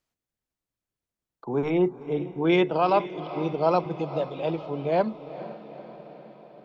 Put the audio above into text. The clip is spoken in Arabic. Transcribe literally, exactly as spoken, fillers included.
كويت. الكويت غلط، الكويت غلط، بتبدأ بالألف واللام.